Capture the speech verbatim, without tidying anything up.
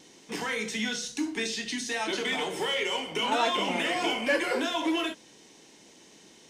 Pray to your stupid shit you say out your mouth. Don't pray, don't, don't, don't, nigga. No, we want to.